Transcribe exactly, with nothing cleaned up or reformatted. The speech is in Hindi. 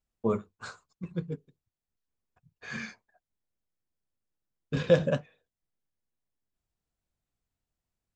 फोर।